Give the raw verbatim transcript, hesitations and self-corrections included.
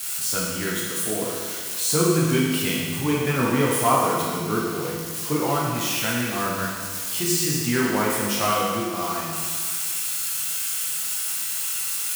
some years before. So the good king, who had been a real father to the bird boy, put on his shining armor, kissed his dear wife and child goodbye,